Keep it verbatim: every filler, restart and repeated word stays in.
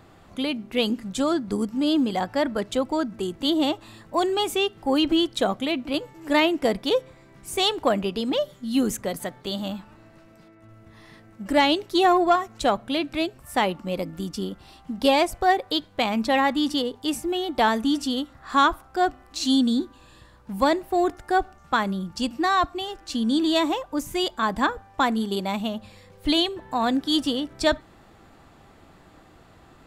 Chocolate drink जो दूध में मिलाकर बच्चों को देते हैं, उनमें से कोई भी चॉकलेट ड्रिंक ग्राइंड करके सेम क्वांटिटी में यूज़ कर सकते हैं। ग्राइंड किया हुआ चॉकलेट ड्रिंक साइड में रख दीजिए। गैस पर एक पैन चढ़ा दीजिए। इसमें डाल दीजिए हाफ कप चीनी, वन फोर्थ कप पानी। जितना आपने चीनी लिया है उससे आधा पानी लेना है। फ्लेम ऑन कीजिए। जब